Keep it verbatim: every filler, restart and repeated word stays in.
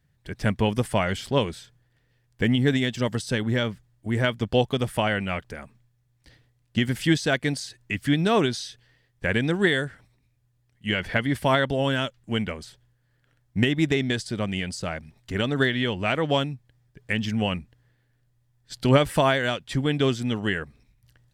The tempo of the fire slows. Then you hear the engine officer say, we have we have the bulk of the fire knocked down. Give a few seconds. If you notice that in the rear, you have heavy fire blowing out windows, maybe they missed it on the inside. Get on the radio, ladder one, engine one. Still have fire out two windows in the rear.